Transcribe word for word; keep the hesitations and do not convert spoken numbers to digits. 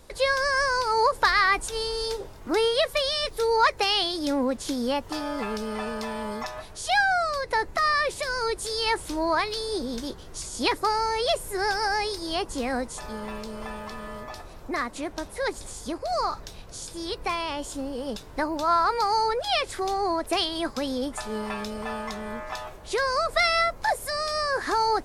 就发起为非作歹有天地，修得大手接福利，西风一色也娇气。那只不测起火西担心，那我某年初再回京，手分不死后